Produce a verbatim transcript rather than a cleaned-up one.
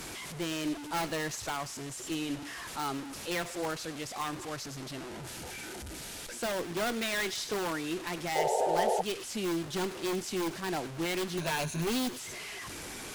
than other spouses in um, Air Force or just armed forces in general. So your marriage story, I guess, let's get to jump into kind of where did you guys meet?